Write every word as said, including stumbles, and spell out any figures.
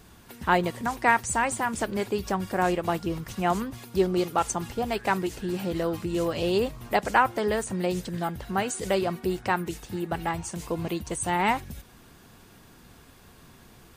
ហើយនៅក្នុងការផ្សាយសាមសិបនាទីចុងក្រោយរបស់យើងខ្ញុំយើងមានបទសម្ភាសន៍នៃកម្មវិធី Hello វី អូ เอ ដែលផ្ដោតទៅលើសម្លេងចំនួនថ្មីស្ដីអំពីកម្មវិធីបណ្ដាញសង្គមរាជសារ